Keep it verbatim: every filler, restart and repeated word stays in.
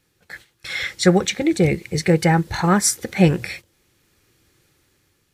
So what you're going to do is go down past the pink